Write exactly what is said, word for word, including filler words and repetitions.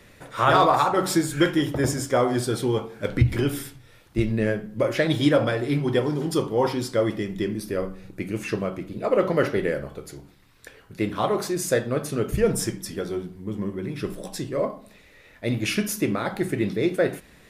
Hard ja, aber Hard Knocks ist wirklich, das ist, glaube ich, so ein Begriff, den äh, wahrscheinlich jeder mal irgendwo, der in unserer Branche ist, glaube ich, dem, dem ist der Begriff schon mal begegnet. Aber da kommen wir später ja noch dazu. Und den Hard Knocks ist seit neunzehnhundertvierundsiebzig, also muss man überlegen, schon fünfzig Jahre, eine geschützte Marke für den weltweit